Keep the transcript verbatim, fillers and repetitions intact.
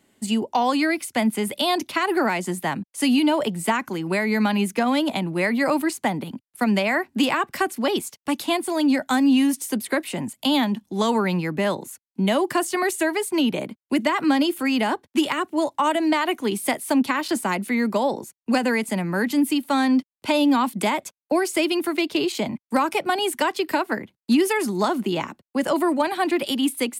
you all your expenses and categorizes them, so you know exactly where your money's going and where you're overspending. From there, the app cuts waste by canceling your unused subscriptions and lowering your bills. No customer service needed. With that money freed up, the app will automatically set some cash aside for your goals, whether it's an emergency fund, paying off debt, or saving for vacation. Rocket Money's got you covered. Users love the app, with over one hundred eighty-six